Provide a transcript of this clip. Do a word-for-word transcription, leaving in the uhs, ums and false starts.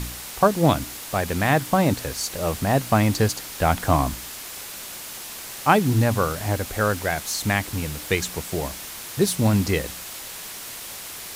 Part one by the Mad Fientist of mad fientist dot com. I've never had a paragraph smack me in the face before. This one did.